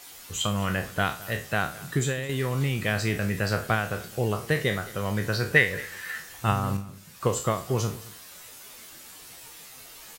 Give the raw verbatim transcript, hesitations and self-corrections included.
kun sanoin, että, että kyse ei ole niinkään siitä, mitä sä päätät olla tekemättä, vaan mitä sä teet. Ähm, koska kun sä